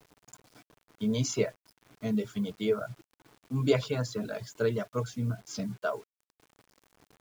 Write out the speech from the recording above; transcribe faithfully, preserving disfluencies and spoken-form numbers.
Inicia, en definitiva, un viaje hacia la estrella próxima Centauro.